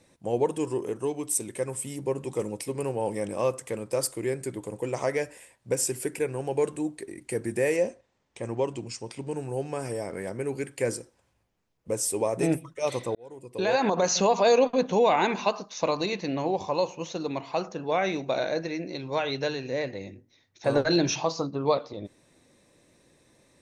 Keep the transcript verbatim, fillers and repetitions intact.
ما هو برضو الرو- الروبوتس اللي كانوا فيه برضو كانوا مطلوب منهم، أو يعني اه كانوا تاسك اورينتد وكانوا كل حاجة. بس الفكرة ان هم برضو ك- كبداية كانوا برضو مش مطلوب منهم ان هم هيع- يعملوا غير كذا. بس وبعدين مم. فجأة تطوروا لا لا، تطوروا. ما بس هو في اي روبوت هو عام حاطط فرضيه ان هو خلاص وصل لمرحله الوعي وبقى قادر ينقل الوعي ده للاله يعني. فده اه اللي مش حاصل دلوقتي يعني.